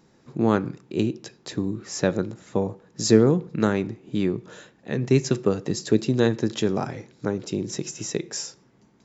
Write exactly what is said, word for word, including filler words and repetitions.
one eight two seven four zero nine U and date of birth is twenty ninth July nineteen sixty six